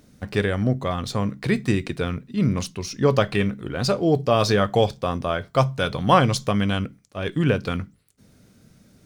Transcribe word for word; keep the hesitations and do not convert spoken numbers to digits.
kirjan mukaan se on kritiikitön innostus jotakin yleensä uutta asiaa kohtaan tai katteeton mainostaminen tai yletön